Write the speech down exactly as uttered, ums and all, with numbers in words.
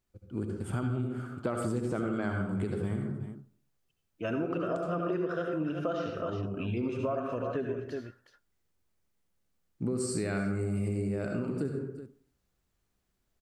وتفهمهم وتعرف ازاي تتعامل معاهم وكده، فاهم؟ يعني ممكن افهم ليه بخاف من الفشل او ليه مش بعرف ارتبط. بص يعني هي نقطة